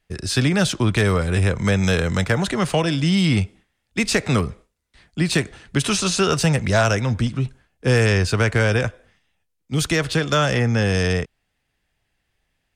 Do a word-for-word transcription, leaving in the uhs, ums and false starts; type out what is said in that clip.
Selinas udgave af det her, men øh, man kan måske med fordel lige, lige tjekke den ud. Lige tjekke. Hvis du så sidder og tænker, ja, der er ikke nogen bibel, øh, så hvad gør jeg der? Nu skal jeg fortælle dig en, øh,